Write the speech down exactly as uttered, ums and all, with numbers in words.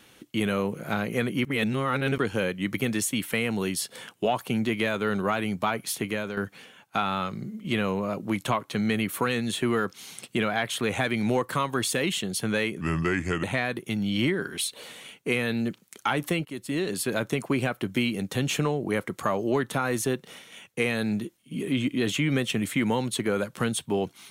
You know, uh, in, in our neighborhood, you begin to see families walking together and riding bikes together. Um, you know, uh, we talked to many friends who are, you know, actually having more conversations than they, than they had had in years. And I think it is. I think we have to be intentional. We have to prioritize it. And as you mentioned a few moments ago, that principle